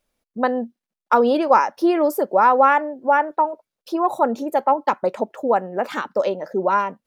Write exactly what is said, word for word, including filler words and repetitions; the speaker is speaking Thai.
มันเอางี้ดีกว่าพี่รู้สึกว่าว่านว่านต้องพี่ว่าคนที่จะต้องกลับไปทบทวนแล้วถามตัวเองอะคือว่าน